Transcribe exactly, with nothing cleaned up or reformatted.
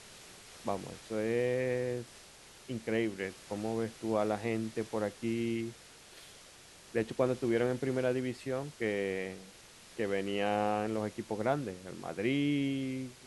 Vamos, eso es increíble. ¿Cómo ves tú a la gente por aquí? De hecho, cuando estuvieron en primera división, que, que venían los equipos grandes, el Madrid,